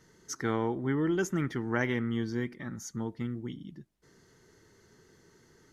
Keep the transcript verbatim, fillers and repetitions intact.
ago, we were listening to reggae music and smoking weed.